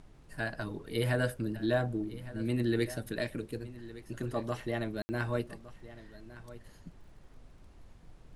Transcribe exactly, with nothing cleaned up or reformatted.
ه- او ايه هدف من اللعب ومين اللي بيكسب في الاخر وكده. ممكن توضح لي يعني بما انها هوايتك؟